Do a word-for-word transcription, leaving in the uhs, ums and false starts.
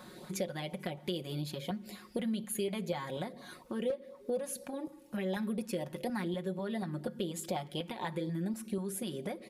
ചെറുതായിട്ട് കട്ട് ചെയ്തതിന് ശേഷം ഒരു മിക്സിയുടെ ജാറിൽ ഒരു ഒരു സ്പൂൺ വെള്ളം കൂടി ചേർത്തിട്ട് നല്ലതുപോലെ നമുക്ക് പേസ്റ്റ് ആക്കിയിട്ട് അതിൽ നിന്നും സ്ക്യൂസ് ചെയ്ത്